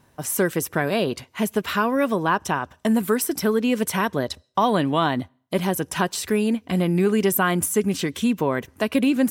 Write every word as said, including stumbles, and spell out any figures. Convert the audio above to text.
A Surface Pro eight has the power of a laptop and the versatility of a tablet, all in one. It has a touchscreen and a newly designed signature keyboard that could even